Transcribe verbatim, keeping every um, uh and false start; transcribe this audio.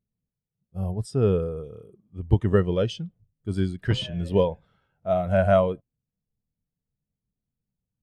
uh, what's the the Book of Revelation? Because he's a Christian as well. Uh, how, how